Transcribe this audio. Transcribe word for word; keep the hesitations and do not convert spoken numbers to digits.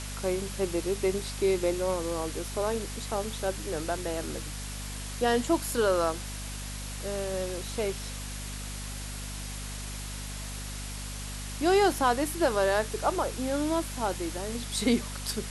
kayınpederi demiş ki Bellona'dan alacağız falan, gitmiş almışlar, bilmiyorum, ben beğenmedim. Yani çok sıradan ee, şey. Yo yo sadesi de var artık ama inanılmaz sadeydi. Yani hiçbir şey yoktu.